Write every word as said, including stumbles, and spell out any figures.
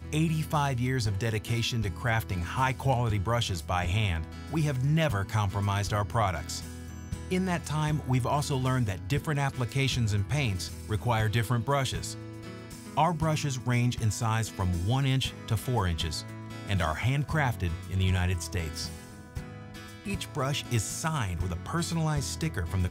eighty-five years of dedication to crafting high-quality brushes by hand, we have never compromised our products. In that time, we've also learned that different applications and paints require different brushes. Our brushes range in size from one inch to four inches and are handcrafted in the United States. Each brush is signed with a personalized sticker from the